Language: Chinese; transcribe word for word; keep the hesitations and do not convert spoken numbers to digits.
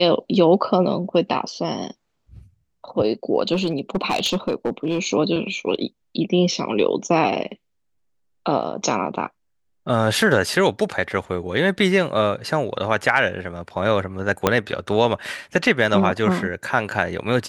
有有可能会打算回国，就是你不排斥回国，不是说就是说一一定想留在呃加拿大。呃，是的，其实我不排斥回国，因为毕竟呃，像我的话，家人什么朋友什么在国内比较多嘛，在这边的话，嗯嗯就是看看有没有机